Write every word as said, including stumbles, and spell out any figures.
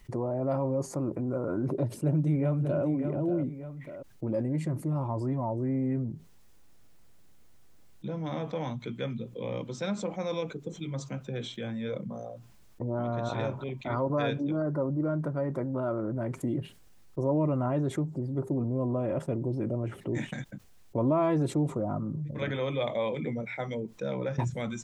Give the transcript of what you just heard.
ده يا لهوي اصلا ال- ال- الافلام دي جامده قوي قوي، والانيميشن فيها عظيم عظيم. لا ما اه طبعا كانت جامده، آه، بس انا سبحان الله كطفل ما سمعتهاش يعني، لا ما ما كانش ليها يا الدور الكبير اهو في بقى، دي حياتي يعني. بقى ده ودي بقى انت فايتك بقى منها كتير. تصور انا عايز اشوف ديسبيكتبل مي، والله اخر جزء ده ما شفتوش. والله عايز اشوفه يا عم. الراجل اقول له اقول له ملحمه وبتاع ولا يسمع دي.